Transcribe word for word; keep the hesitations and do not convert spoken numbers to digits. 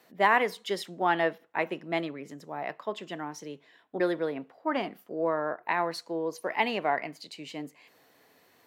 that is just one of, I think, many reasons why a culture of generosity will be really, really important for our schools, for any of our institutions.